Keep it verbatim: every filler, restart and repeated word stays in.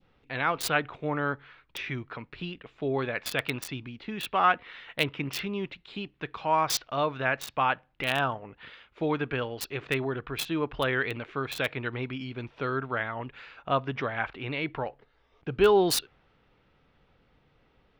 an outside corner to compete for that second C B two spot and continue to keep the cost of that spot down for the Bills if they were to pursue a player in the first, second, or maybe even third round of the draft in April. The Bills